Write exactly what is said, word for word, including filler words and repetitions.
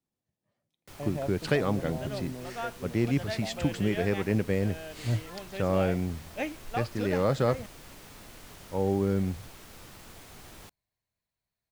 kunne køre tre omgange på tid. Og det er lige præcis tusind meter her på denne bane. Ja. Så øhm, der stiller jeg også op. Og øhm,